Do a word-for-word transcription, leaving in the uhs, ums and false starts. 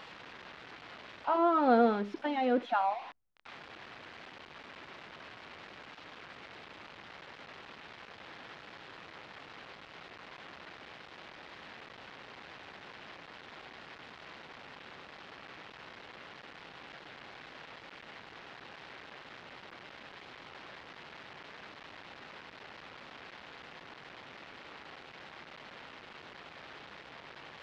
哦，西班牙油条。